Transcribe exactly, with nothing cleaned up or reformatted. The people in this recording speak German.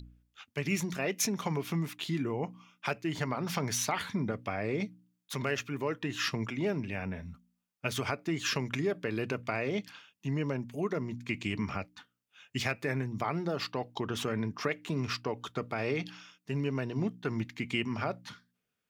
Bei diesen dreizehn Komma fünf Kilo hatte ich am Anfang Sachen dabei, zum Beispiel wollte ich jonglieren lernen. Also hatte ich Jonglierbälle dabei, die mir mein Bruder mitgegeben hat. Ich hatte einen Wanderstock oder so einen Trekkingstock dabei, den mir meine Mutter mitgegeben hat.